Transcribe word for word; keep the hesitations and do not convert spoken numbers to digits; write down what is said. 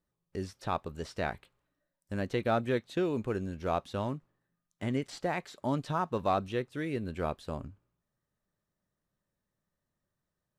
is top of the stack. Then I take object two and put it in the drop zone, and it stacks on top of object three in the drop zone.